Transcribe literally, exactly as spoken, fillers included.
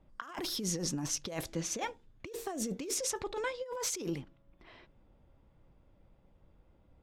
άρχιζες να σκέφτεσαι τι θα ζητήσεις από τον Άγιο Βασίλη.